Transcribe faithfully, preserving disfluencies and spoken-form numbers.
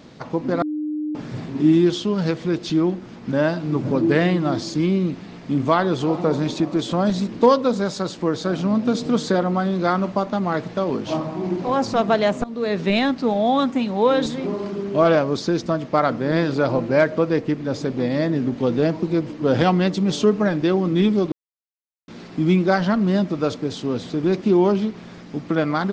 a cooperativa. E isso refletiu, né, no CODEM, na SIM, em várias outras instituições, e todas essas forças juntas trouxeram Maringá no patamar que está hoje. Qual a sua avaliação do evento ontem, hoje? Olha, vocês estão de parabéns, Zé Roberto, toda a equipe da C B N, do CODEM, porque realmente me surpreendeu o nível do... e o engajamento das pessoas. Você vê que hoje o plenário